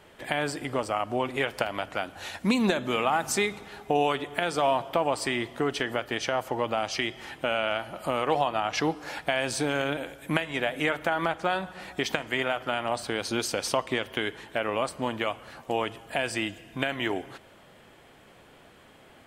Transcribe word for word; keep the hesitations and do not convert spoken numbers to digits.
Ez igazából értelmetlen. Mindebből látszik, hogy ez a tavaszi költségvetés elfogadási rohanásuk, ez mennyire értelmetlen, és nem véletlen az, hogy az összes szakértő erről azt mondja, hogy ez így nem jó.